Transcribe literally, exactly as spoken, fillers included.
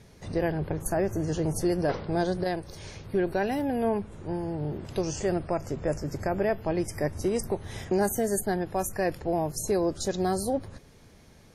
Федерального партсовета движения «Солидарность». Мы ожидаем Юлию Галямину, тоже члена партии пятого декабря, политика-активистку. На связи с нами по скайпу Всеволод Чернозуб.